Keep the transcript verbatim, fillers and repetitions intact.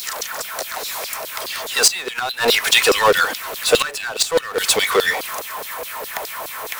You'll see they're not in any particular order, so I'd like to add a sort order to my query.